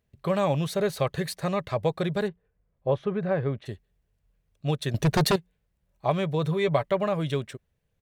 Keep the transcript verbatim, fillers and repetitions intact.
ଠିକଣା ଅନୁସାରେ ସଠିକ୍ ସ୍ଥାନ ଠାବ କରିବାରେ ଅସୁବିଧା ହେଉଛି। ମୁଁ ଚିନ୍ତିତ ଯେ ଆମେ ବୋଧହୁଏ ବାଟବଣା ହୋଇଯାଉଛୁ।